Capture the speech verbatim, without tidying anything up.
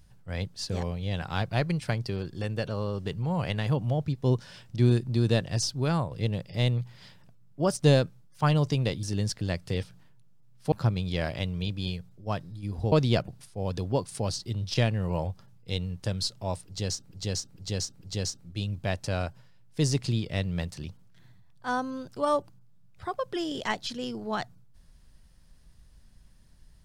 right? So yeah, yeah I, I've been trying to learn that a little bit more, and I hope more people do do that as well. You know, and what's the final thing that Resilience Collective for coming year, and maybe what you hope for the for the workforce in general, in terms of just just just just being better physically and mentally? Um, well, probably actually what